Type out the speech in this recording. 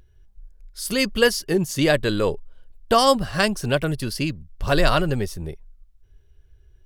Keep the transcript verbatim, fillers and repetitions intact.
"Sleepless in Seattle" లో Tom Hanks నటన చూసి భలే ఆనందమేసింది.